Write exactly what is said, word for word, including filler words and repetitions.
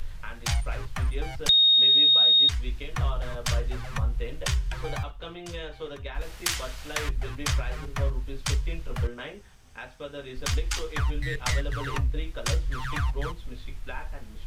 and its price reveals uh, maybe by this weekend or uh, by this month end. So the upcoming, uh, so the Galaxy Buds Live will be priced for rupees fifteen nine nine as per the recent leak. So it will be available in three colors: Mystic Bronze, Mystic Black, and Mystic